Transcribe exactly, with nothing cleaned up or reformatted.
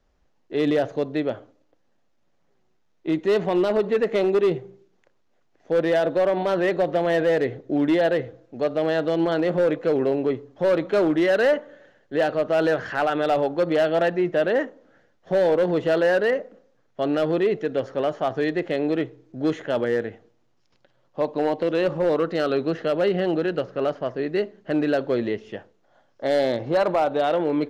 Elias Kodiba. Ite Fonna Hojete Kanguri for Yargorama de Gotamare, Udiare, Gotamaya Don Mane, Horika Udongui, Horika Udiare, Liakotale Halamela Hogo, Biagara ditare, Horo Hushalere, Fonnahuri, Te Doscolas Fasoi de Kanguri, Gush Kabayere. Hokomotore, Horo Tialo Gush Kabay, Hanguri, Doscolas Fasoi de Handila Coilesia. Eh, here by the Aramumi